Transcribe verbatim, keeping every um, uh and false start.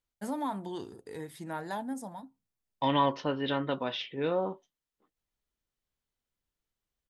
Ne zaman bu e, finaller ne zaman? on altı Haziran'da başlıyor.